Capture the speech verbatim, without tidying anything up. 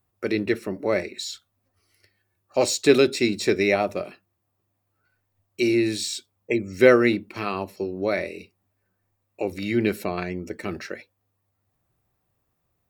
but in different ways. Hostility to the other is a very powerful way of unifying the country.